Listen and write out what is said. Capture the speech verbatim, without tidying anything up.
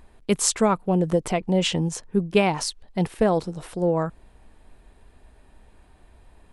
It struck one of the technicians, who gasped and fell to the floor.